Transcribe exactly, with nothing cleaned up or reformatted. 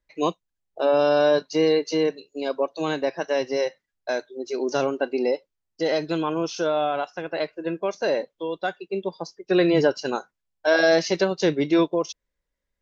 একমত। আহ, যে যে উম, বর্তমানে দেখা যায় যে আহ, তুমি যে উদাহরণটা দিলে যে একজন মানুষ আহ, রাস্তাঘাটে অ্যাক্সিডেন্ট করছে, তো তাকে কিন্তু হসপিটালে নিয়ে যাচ্ছে না, আহ, সেটা হচ্ছে ভিডিও